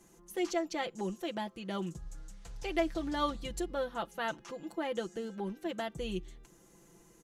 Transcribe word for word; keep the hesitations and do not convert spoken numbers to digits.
xây trang trại bốn phẩy ba tỷ đồng. Cách đây không lâu, YouTuber họ Phạm cũng khoe đầu tư bốn phẩy ba tỷ